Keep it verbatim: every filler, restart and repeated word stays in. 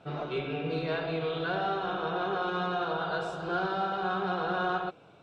إن هي إلا أسماء